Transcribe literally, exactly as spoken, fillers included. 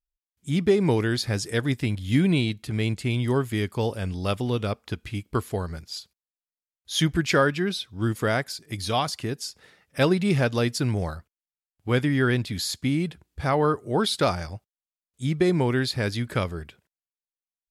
eBay Motors has everything you need to maintain your vehicle and level it up to peak performance. Superchargers, roof racks, exhaust kits, L E D headlights, and more. Whether you're into speed, power, or style, eBay Motors has you covered.